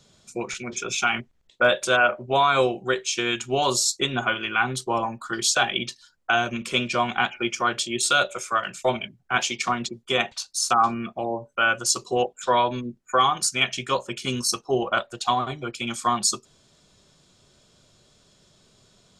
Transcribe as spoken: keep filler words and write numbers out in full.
unfortunately, which is a shame. But uh, while Richard was in the Holy Land, while on crusade, um, King Jong actually tried to usurp the throne from him, actually trying to get some of uh, the support from France. And he actually got the king's support at the time, the King of France support.